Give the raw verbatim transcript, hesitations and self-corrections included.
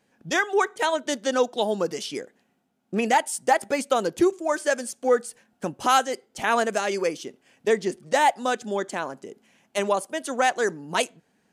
They're more talented than Oklahoma this year. I mean, that's that's based on the two forty-seven Sports composite talent evaluation. They're just that much more talented. And while Spencer Rattler might